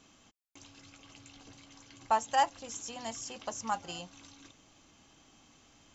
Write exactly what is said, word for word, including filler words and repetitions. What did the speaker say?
поставь кристина си посмотри